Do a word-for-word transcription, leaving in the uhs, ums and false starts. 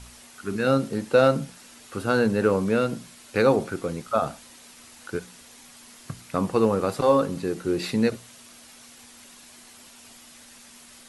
그러면 일단 부산에 내려오면 배가 고플 거니까 그 남포동을 가서 이제 그 시내